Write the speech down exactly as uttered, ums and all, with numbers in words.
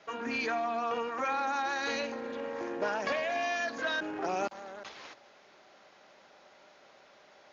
I'll be alright. My head's under.